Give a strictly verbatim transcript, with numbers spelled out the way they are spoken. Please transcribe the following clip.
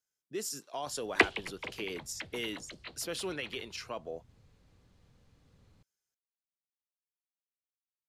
this is also what happens with kids, is especially when they get in trouble.